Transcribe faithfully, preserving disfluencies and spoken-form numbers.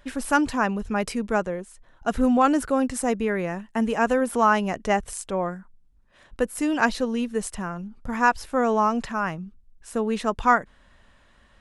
for some time with my two brothers, of whom one is going to Siberia, and the other is lying at death's door. But soon I shall leave this town, perhaps for a long time, so we shall part.